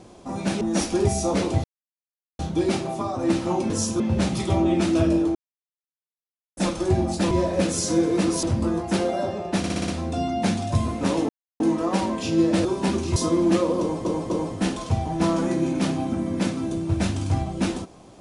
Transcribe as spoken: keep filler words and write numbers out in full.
Spesso devo fare come ti con il neo, penso di essere sempre te, no, non chiedo di solo mai.